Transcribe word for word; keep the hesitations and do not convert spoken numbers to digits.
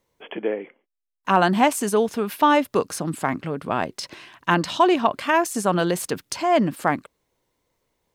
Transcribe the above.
today. Alan Hess is author of five books on Frank Lloyd Wright, and Hollyhock House is on a list of ten Frank